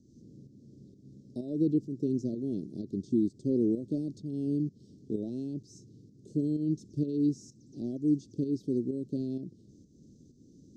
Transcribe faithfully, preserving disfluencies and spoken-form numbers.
all the different things I want. I can choose total workout time, laps, current pace, average pace for the workout,